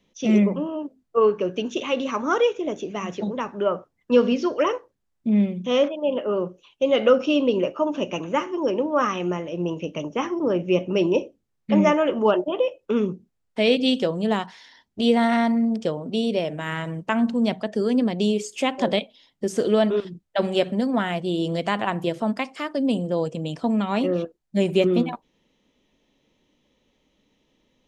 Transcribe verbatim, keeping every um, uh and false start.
Chị ừ. cũng ừ, kiểu tính chị hay đi hóng hớt ấy, thế là chị vào chị cũng đọc được nhiều ví dụ lắm. Ừ. Thế thế nên là ừ, nên là đôi khi mình lại không phải cảnh giác với người nước ngoài mà lại mình phải cảnh giác với người Việt mình ấy. Đâm ừ. ra nó lại buồn hết ấy. Ừ. Thấy đi kiểu như là đi ra kiểu đi để mà tăng thu nhập các thứ, nhưng mà đi stress thật đấy, thực sự luôn. ừ. Đồng nghiệp nước ngoài thì người ta đã làm việc phong cách khác với mình rồi thì mình không nói. ừ. Người Việt ừ. với nhau